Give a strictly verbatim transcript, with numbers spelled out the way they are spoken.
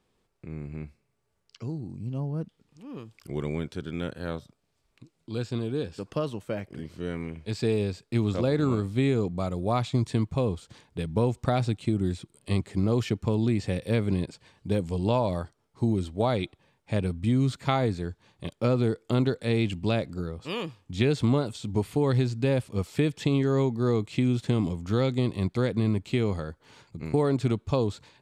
Mm-hmm. Oh, you know what? Mm. Would have went to the nut house. Listen to this. The Puzzle Factory. You feel me? It says, it was later revealed by the Washington Post that both prosecutors and Kenosha police had evidence that Villar, who is white, had abused Kaiser and other underage black girls. Mm. Just months before his death, a fifteen-year-old girl accused him of drugging and threatening to kill her. According mm. to the Post,